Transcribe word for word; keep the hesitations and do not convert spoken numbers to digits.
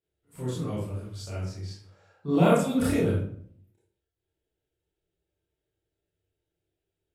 voor zijn overige prestaties. Laten we beginnen.